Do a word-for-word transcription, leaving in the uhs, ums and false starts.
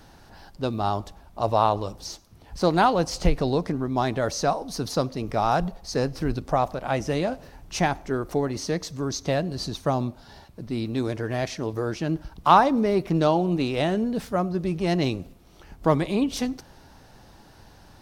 the Mount of Olives. So now let's take a look and remind ourselves of something God said through the prophet Isaiah, chapter forty-six, verse ten. This is from the New International Version. I make known the end from the beginning, from ancient